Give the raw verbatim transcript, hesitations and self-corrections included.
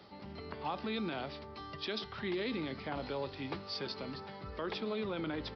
Oddly enough, just creating accountability systems virtually eliminates